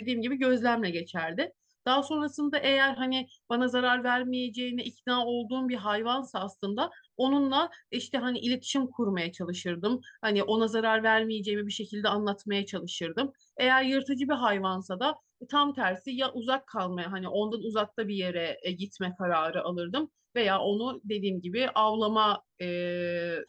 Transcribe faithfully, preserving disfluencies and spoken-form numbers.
dediğim gibi gözlemle geçerdi. Daha sonrasında eğer hani bana zarar vermeyeceğine ikna olduğum bir hayvansa aslında onunla işte hani iletişim kurmaya çalışırdım. Hani ona zarar vermeyeceğimi bir şekilde anlatmaya çalışırdım. Eğer yırtıcı bir hayvansa da tam tersi ya uzak kalmaya hani ondan uzakta bir yere gitme kararı alırdım veya onu dediğim gibi avlama e,